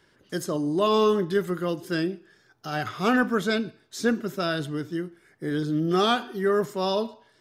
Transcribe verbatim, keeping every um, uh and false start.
It's a long, difficult thing. I one hundred percent sympathize with you. It is not your fault.